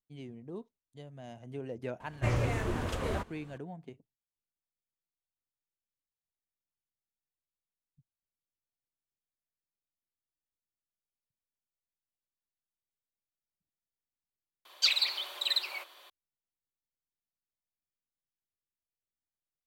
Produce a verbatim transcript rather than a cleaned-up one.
Nhiều nước nhưng mà hình như là giờ Anh là cấp riêng rồi đúng không chị?